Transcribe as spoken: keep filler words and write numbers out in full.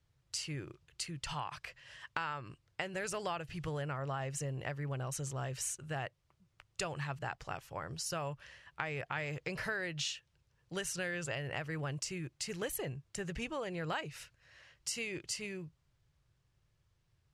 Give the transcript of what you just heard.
to to talk. Um, and there's a lot of people in our lives and everyone else's lives that don't have that platform. So I, I encourage listeners and everyone to to listen to the people in your life, to to